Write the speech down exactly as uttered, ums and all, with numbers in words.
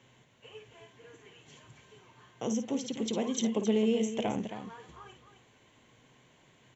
запусти путеводитель по галерее стран